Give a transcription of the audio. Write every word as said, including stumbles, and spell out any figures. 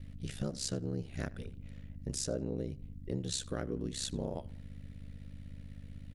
He felt suddenly happy and suddenly indescribably small.